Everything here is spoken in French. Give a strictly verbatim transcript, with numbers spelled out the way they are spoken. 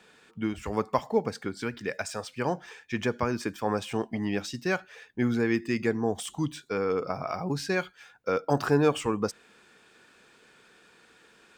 de, sur votre parcours, parce que c'est vrai qu'il est assez inspirant. J'ai déjà parlé de cette formation universitaire, mais vous avez été également scout euh, à, à Auxerre, euh, entraîneur sur le bassin